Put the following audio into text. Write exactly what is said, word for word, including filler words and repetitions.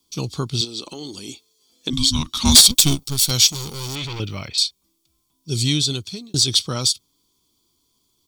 purposes only and does not constitute professional or legal advice. The views and opinions expressed